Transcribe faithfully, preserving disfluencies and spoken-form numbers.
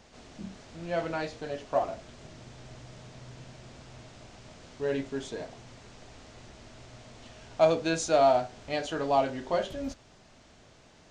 and you have a nice finished product ready for sale. I hope this uh, answered a lot of your questions.